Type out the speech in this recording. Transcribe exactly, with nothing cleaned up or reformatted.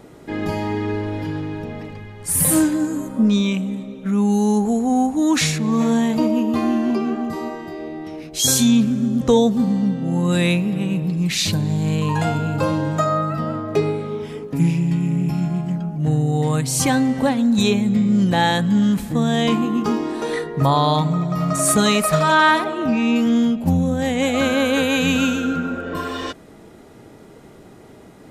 思念如水，心动为谁？日暮乡关雁南飞，梦随彩云归。